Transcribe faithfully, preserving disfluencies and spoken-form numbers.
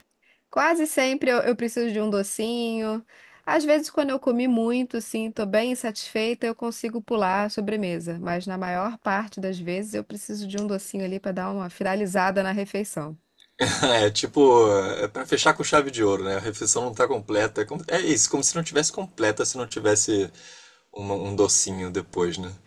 Quase sempre eu, eu preciso de um docinho. Às vezes, quando eu comi muito, assim, tô bem insatisfeita, eu consigo pular a sobremesa. Mas na maior parte das vezes eu preciso de um docinho ali para dar uma finalizada na refeição. É tipo, é pra fechar com chave de ouro, né? A refeição não tá completa. É como- é isso, como se não tivesse completa se não tivesse uma- um docinho depois, né?